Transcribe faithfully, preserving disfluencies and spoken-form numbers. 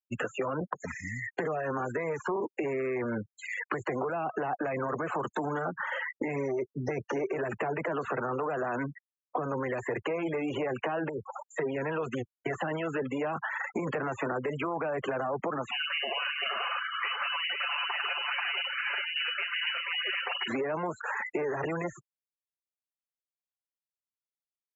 invitación, uh-huh. pero además de eso, eh, pues tengo la, la, la enorme fortuna eh, de que el alcalde Carlos Fernando Galán, cuando me le acerqué y le dije, alcalde, se vienen los diez años del Día Internacional del Yoga, declarado por Naciones pudiéramos eh, darle un